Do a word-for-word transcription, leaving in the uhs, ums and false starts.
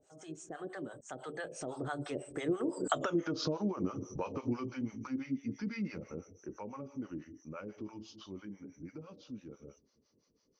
සැමටම සතුට සෞභාග්‍ය පෙරුණු අතමිට සොරවන බතබුලතින් පිරී ඉතිරී යන එපමණක් නෙවෙයි ණයතුරු වලින් නිදහස් වී යන